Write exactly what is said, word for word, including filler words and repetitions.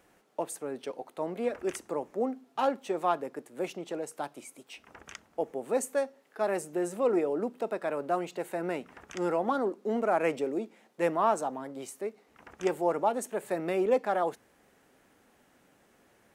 optsprezece octombrie, îți propun altceva decât veșnicele statistici. O poveste care îți dezvăluie o luptă pe care o dau niște femei. În romanul Umbra Regelui, de Maaza Maghiste, e vorba despre femeile care au